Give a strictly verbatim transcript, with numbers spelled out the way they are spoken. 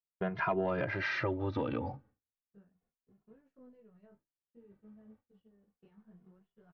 跟差不多也是十五左右。对，不是说那种要去中山区是点很多次了，